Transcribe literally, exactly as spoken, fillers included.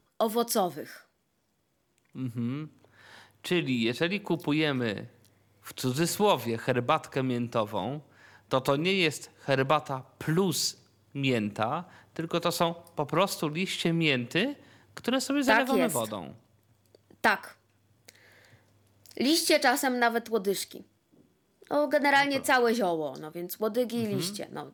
owocowych. Mhm. Czyli jeżeli kupujemy w cudzysłowie herbatkę miętową, to to nie jest herbata plus mięta, tylko to są po prostu liście mięty, które sobie zalewamy tak wodą. Tak. Liście, czasem nawet łodyżki. No generalnie no całe zioło, no więc łodygi i mhm. liście. No,